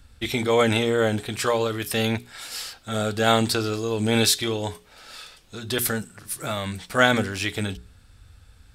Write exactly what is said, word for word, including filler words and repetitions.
You can go in here and control everything uh, down to the little minuscule uh, different um, parameters you can